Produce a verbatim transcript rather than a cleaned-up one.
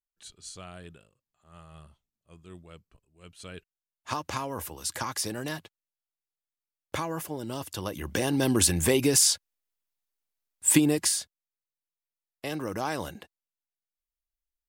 side uh, of their web website. How powerful is Cox Internet? Powerful enough to let your band members in Vegas, Phoenix, and Rhode Island